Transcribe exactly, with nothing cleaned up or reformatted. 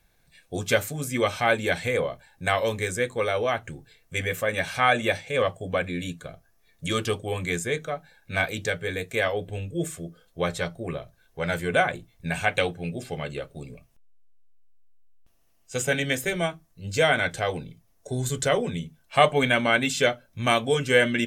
Uchafuzi wa hali ya hewa na ongezeko la watu vimefanya hali ya hewa kubadilika, joto kuongezeka, na itapelekea upungufu wa chakula wanavyodai na hata upungufu wa maji ya kunywa. Sasa nimesema njaa na tauni. Kuhusu tauni, hapo inamaanisha magonjwa ya mlipuko